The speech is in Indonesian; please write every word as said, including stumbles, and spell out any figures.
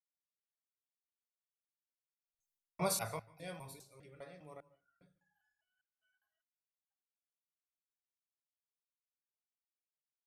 Mas, apa maksudnya maksudnya gimana murah?